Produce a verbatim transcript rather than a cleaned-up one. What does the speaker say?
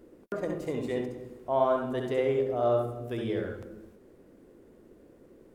contingent on the day of the year.